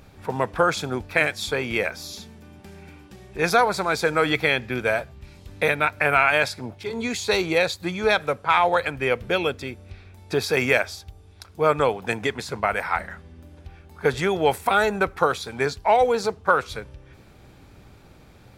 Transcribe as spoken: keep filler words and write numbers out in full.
from a person who can't say yes. Is that when somebody said, no, you can't do that? And I, and I ask him, can you say yes? Do you have the power and the ability to say yes? Well, no, then get me somebody higher. Because you will find the person. There's always a person